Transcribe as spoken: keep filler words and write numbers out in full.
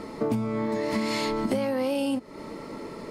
There ain't